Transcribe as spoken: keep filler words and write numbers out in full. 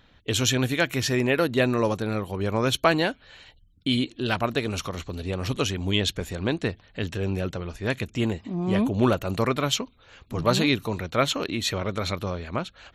Eso significa que ese dinero ya no lo va a tener el Gobierno de España y la parte que nos correspondería a nosotros, y muy especialmente el tren de alta velocidad que tiene uh-huh. y acumula tanto retraso, pues uh-huh. va a seguir con retraso y se va a retrasar todavía más.